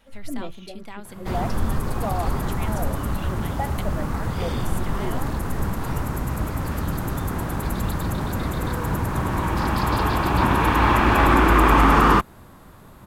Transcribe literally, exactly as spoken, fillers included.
herself in two thousand nineteen to transform my life and marketing style.